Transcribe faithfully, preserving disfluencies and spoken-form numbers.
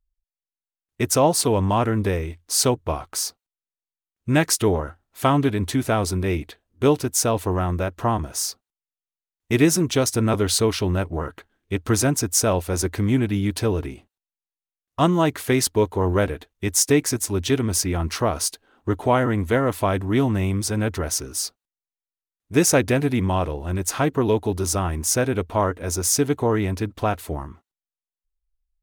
It's also a modern-day soapbox. Nextdoor, founded in two thousand eight, built itself around that promise. It isn't just another social network, it presents itself as a community utility. Unlike Facebook or Reddit, it stakes its legitimacy on trust, requiring verified real names and addresses. This identity model and its hyperlocal design set it apart as a civic-oriented platform.